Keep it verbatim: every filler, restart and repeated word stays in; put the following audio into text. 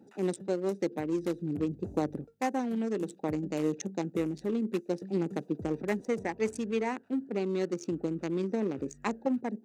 en los Juegos de París dos mil veinticuatro. Cada uno de los cuarenta y ocho campeones olímpicos en la capital francesa recibirá un premio de cincuenta mil dólares a compartir